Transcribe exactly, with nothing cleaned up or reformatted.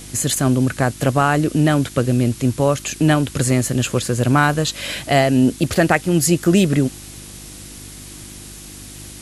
Inserção do mercado de trabalho, não de pagamento de impostos, não de presença nas Forças Armadas, um, e portanto há aqui um desequilíbrio